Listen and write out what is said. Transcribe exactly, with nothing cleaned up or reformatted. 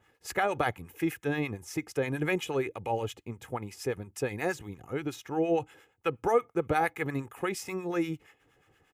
scaled back in fifteen and sixteen, and eventually abolished in twenty seventeen. As we know, the straw that broke the back of an increasingly